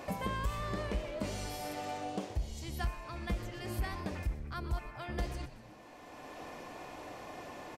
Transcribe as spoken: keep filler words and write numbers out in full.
She's up all night to listen, I'm up all night to